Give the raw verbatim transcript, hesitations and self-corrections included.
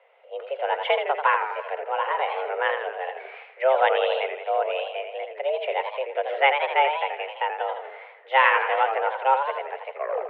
intitola cento passi per volare, è un romanzo per giovani lettori e lettrici, l'ha scritto Giuseppe Testa, che è stato già altre volte nostro ospite, in particolare